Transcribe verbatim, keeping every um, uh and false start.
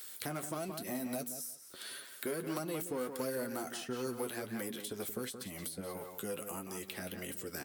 kind of fun, and that's good money for a player I'm not sure would have made it to the first team, so good on the academy for that.